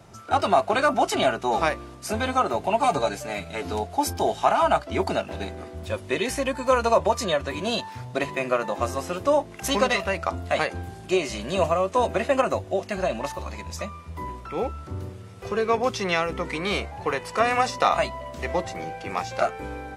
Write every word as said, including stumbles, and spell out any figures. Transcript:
あとまあこれが墓地にあると、はい、スンベルガルドこのカードがですね、えー、とコストを払わなくてよくなるので、じゃあベルセルクガルドが墓地にある時にブレフペンガルドを発動すると追加で、はいはい、ゲージにを払うとブレフペンガルドを手札に戻すことができるんですね。とこれが墓地にある時にこれ使いました、はい、で墓地に行きました。